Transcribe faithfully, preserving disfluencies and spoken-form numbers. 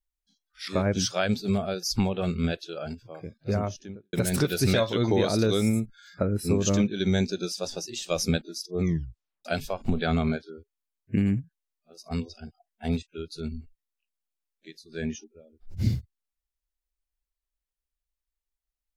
beschreiben? Wir beschreiben es immer als Modern Metal einfach. Okay. Also ja, bestimmte das Elemente trifft sich ja auch irgendwie alles, drin, alles so, bestimmte Elemente des was weiß ich was Metals drin. Mhm. Einfach moderner Metal. Mhm. Alles andere ist einfach eigentlich Blödsinn. Geht so sehr in die Schublade.